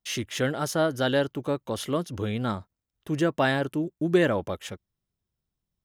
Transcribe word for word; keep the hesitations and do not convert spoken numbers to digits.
शिक्षण आसा जाल्यार तुका कसलोच भंय ना, तुज्या पांयार तूं उबें रावपाक शक